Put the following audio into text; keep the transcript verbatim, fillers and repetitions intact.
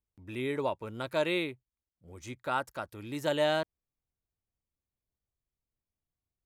Blade वापरनाका रे. म्हजी कात कातरली जाल्यार?